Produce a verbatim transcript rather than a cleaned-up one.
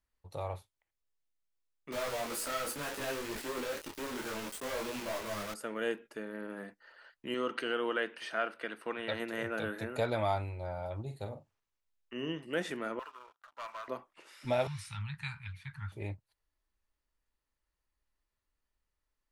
وتعرف. لا بقى، بس انا سمعت يعني ان في ولايات كتير بتبقى مفصوله بين بعضها، مثلا ولايه آه، نيويورك غير ولايه مش عارف كاليفورنيا، انت بت- هنا هنا انت غير هنا. بتتكلم عن امريكا بقى. امم ماشي، ما برضه تبع بعضها. ما بص، امريكا الفكره في ايه؟